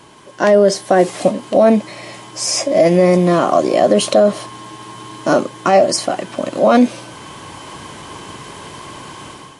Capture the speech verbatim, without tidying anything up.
i O S five point one, and then uh, all the other stuff. Um, i O S five point one.